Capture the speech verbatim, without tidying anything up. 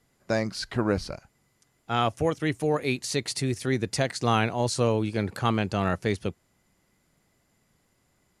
Thanks, Carissa. Uh, four three four, eight six two three, the text line. Also, you can comment on our Facebook